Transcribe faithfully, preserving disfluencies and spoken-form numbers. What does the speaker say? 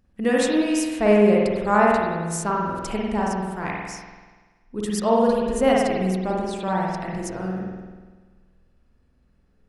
The notary's failure deprived him of the sum of ten thousand francs, which was all that he possessed in his brother's right and his own.